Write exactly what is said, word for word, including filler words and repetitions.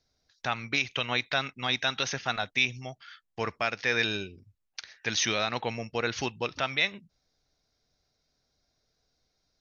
tan visto, no hay tan, no hay tanto ese fanatismo por parte del, del ciudadano común por el fútbol. También